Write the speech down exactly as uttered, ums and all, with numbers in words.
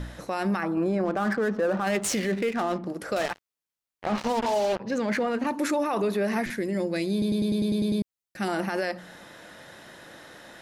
喜欢马莹莹，我当时觉得她那气质非常独特呀。然后就怎么说呢？她不说话，我都觉得她属于那种文艺。看到她在